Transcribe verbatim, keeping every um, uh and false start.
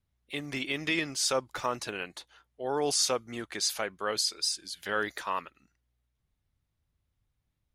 In the Indian subcontinent, oral submucous fibrosis is very common.